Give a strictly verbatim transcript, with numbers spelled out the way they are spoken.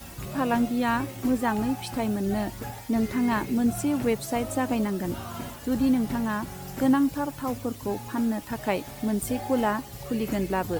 फालांगिया मोजाङै फिथाइ मोननो नोंथाङा मोनसे वेबसाइट जागायनांगोन। जुदि नोंथाङा गोनांथार थावफोरखौ फाननो थाखाय मोनसे गला खुलिगोनब्लाबो।